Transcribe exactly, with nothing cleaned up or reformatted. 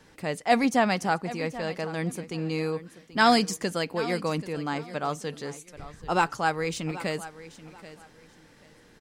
Because every time I talk with you, I feel like I learn something new, not only just because like what you're going through in life, but also just about collaboration because